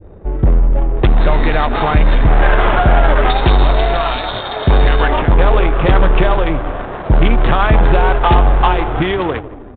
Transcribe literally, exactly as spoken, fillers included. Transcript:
Don't get outflanked. Cameron Kelly, Cameron Kelly, he times that up ideally.